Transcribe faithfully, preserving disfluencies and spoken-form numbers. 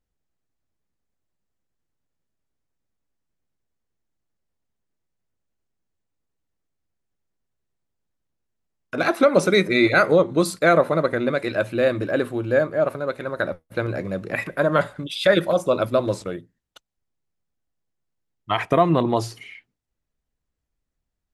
لا، افلام مصريه ايه؟ يعني هو بص، اعرف وانا بكلمك الافلام بالالف واللام، اعرف ان انا بكلمك على الافلام الاجنبي. احنا انا ما- مش شايف اصلا افلام مصريه. مع احترامنا لمصر.